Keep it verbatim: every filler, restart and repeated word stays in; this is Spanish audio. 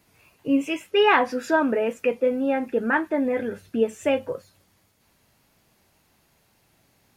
Insistía a sus hombres que tenían que mantener los pies secos.